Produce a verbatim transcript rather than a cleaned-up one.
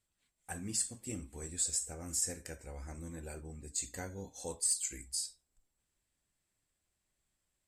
Al mismo tiempo ellos estaban cerca trabajando en el álbum de Chicago, Hot Streets.